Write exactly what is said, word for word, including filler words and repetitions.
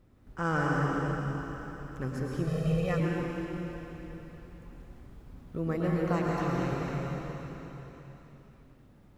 อ่านหนังสือพิมพ์นี้หรือยังรู้ไหมเรื่องนี้กลายเป็นข่าว